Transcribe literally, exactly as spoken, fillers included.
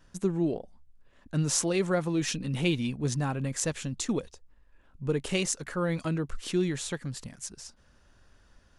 the rule, and the slave revolution in Haiti was not an exception to it, but a case occurring under peculiar circumstances.